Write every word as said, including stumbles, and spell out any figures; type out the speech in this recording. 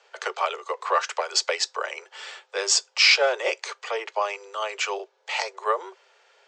a co-pilot who got crushed by the space brain. There's Chernik, played by Nigel Pegram.